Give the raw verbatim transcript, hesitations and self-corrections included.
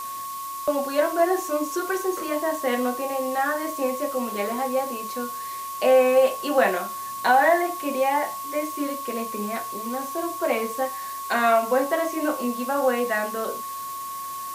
Como pudieron ver, son súper sencillas de hacer, no tienen nada de ciencia como ya les había dicho. Eh, y bueno, ahora les quería decir que les tenía una sorpresa. Um, voy a estar haciendo un giveaway dando